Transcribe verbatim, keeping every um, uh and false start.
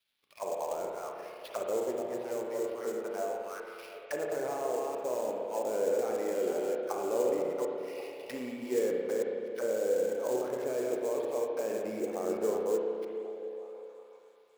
Allemaal uitgaven. Staat ook in Israel nieuws punt n l. En het verhaal van uh, Daniel Aloni, die uh, uh, ook gegijzeld was en die haar door